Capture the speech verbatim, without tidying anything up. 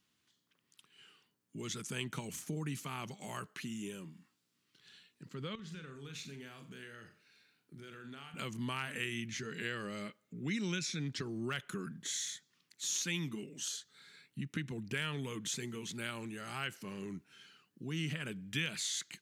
was a thing called forty-five R P M. And for those that are listening out there that are not of my age or era, we listen to records, singles. You people download singles now on your iPhone. We had a disc